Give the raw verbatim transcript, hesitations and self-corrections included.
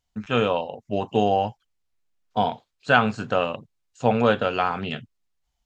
就有博多哦这样子的风味的拉面。